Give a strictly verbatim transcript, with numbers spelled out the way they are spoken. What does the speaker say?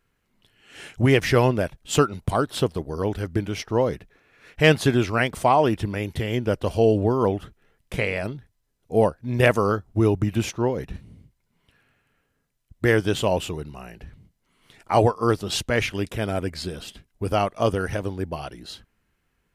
We have shown that certain parts of the world have been destroyed. Hence it is rank folly to maintain that the whole world can or never will be destroyed. Bear this also in mind. Our earth especially cannot exist without other heavenly bodies.